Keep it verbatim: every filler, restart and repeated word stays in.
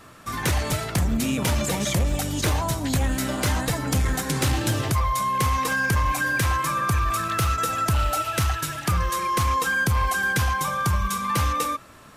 等你忘在水中央。